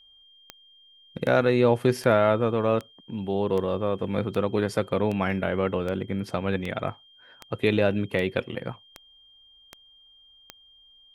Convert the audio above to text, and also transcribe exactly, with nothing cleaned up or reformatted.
यार ये ऑफिस से आया था, थोड़ा बोर हो रहा था, तो मैं सोच रहा कुछ ऐसा करूँ माइंड डाइवर्ट हो जाए, लेकिन समझ नहीं आ रहा। अकेले आदमी क्या ही कर लेगा।